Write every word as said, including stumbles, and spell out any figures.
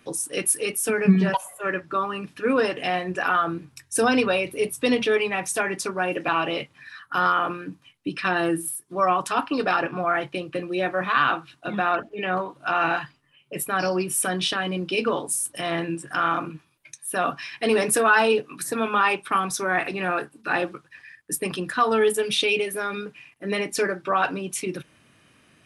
It's it's sort of just sort of going through it. And um, so anyway, it, it's been a journey, and I've started to write about it um, because we're all talking about it more, I think, than we ever have about, you know, uh, it's not always sunshine and giggles. And um, so anyway, and so I, some of my prompts were, you know, I was thinking colorism, shadeism, and then it sort of brought me to the